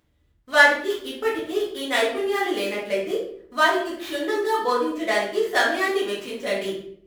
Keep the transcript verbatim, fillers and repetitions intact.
వారికి ఇప్పటికీ ఈ నైపుణ్యాలు లేనట్లయితే వారికి క్షుణ్ణంగా బోధించడానికి సమయాన్ని వెచ్చించండి.